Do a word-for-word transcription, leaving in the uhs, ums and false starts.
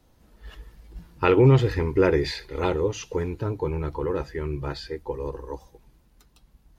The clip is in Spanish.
Algunos ejemplares raros cuentan con una coloración base color rojo.